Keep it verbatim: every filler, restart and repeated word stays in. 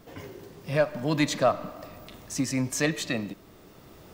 Herr Woditschka, Sie sind selbstständig.